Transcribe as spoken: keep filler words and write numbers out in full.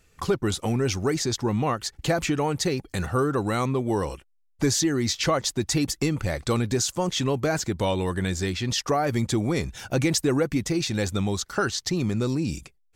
Clippers owner's racist remarks captured on tape and heard around the world. The series charts the tape's impact on a dysfunctional basketball organization striving to win against their reputation as the most cursed team in the league.